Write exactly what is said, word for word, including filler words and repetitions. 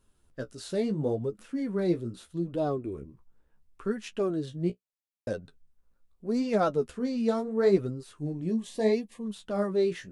At the same moment, three ravens flew down to him, perched on his knee, and said, "We are the three young ravens whom you saved from starvation.